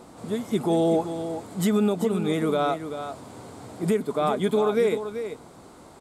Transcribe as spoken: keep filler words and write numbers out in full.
でこう自分の好みのメールが出るとかいうところで